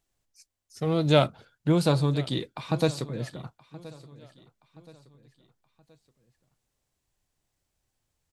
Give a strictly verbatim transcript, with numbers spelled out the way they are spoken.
その、じゃあ、りょうさんその時、二十歳とかですか？